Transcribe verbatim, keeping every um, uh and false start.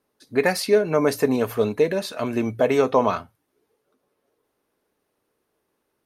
Grècia només tenia fronteres amb l'Imperi Otomà.